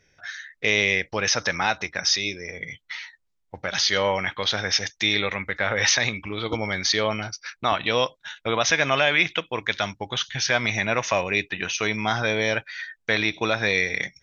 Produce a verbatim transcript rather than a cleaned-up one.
eh, por esa temática, así, de operaciones, cosas de ese estilo, rompecabezas, incluso como mencionas. No, yo lo que pasa es que no la he visto porque tampoco es que sea mi género favorito. Yo soy más de ver películas de,